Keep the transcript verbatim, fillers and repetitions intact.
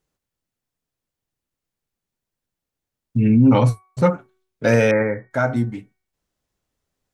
Hum, Nossa, é, Caribe.